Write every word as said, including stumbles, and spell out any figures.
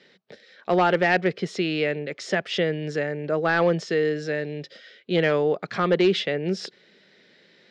a lot of advocacy and exceptions and allowances and, you know, accommodations.